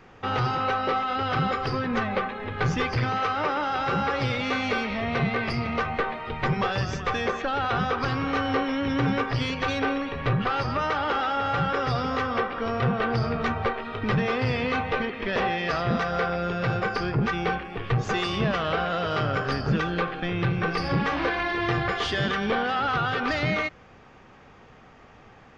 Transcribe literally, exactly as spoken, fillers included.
आपने सिखाई है मस्त सावन की इन हवाओं को देख के आपकी सियाह जुल्फें शर्म